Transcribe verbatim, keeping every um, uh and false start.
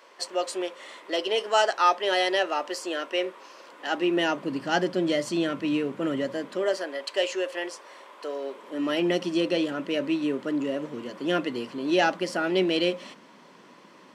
Text box में। लगने के बाद आपने आ जाना है वापस यहाँ पे। अभी मैं आपको दिखा देता हूँ, जैसे ही यहाँ पे ये ओपन हो जाता है, थोड़ा सा नेट का इशू है फ्रेंड्स, तो माइंड ना कीजिएगा। यहाँ पे अभी ये ओपन जो है वो हो जाता है। यहाँ पे देख लें, ये आपके सामने मेरे